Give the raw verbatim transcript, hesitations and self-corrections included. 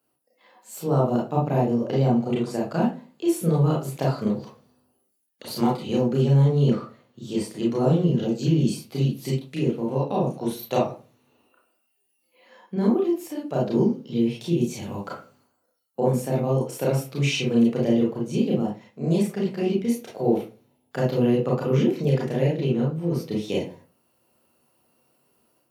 Слава поправил лямку рюкзака и снова вздохнул. Посмотрел бы я на них, если бы они родились тридцать первого августа. На улице подул легкий ветерок. Он сорвал с растущего неподалеку дерева несколько лепестков, которые, покружив некоторое время в воздухе,